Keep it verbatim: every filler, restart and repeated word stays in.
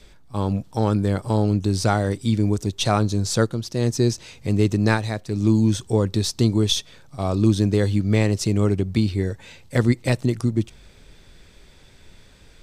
um, on their own desire, even with the challenging circumstances, and they did not have to lose or distinguish uh, losing their humanity in order to be here. Every ethnic group that